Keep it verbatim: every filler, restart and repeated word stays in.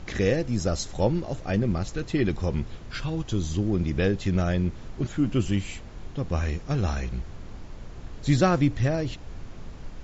Krähe, die saß fromm auf einem Mast der Telekom, schaute so in die Welt hinein und fühlte sich dabei allein. Sie sah, wie Pärch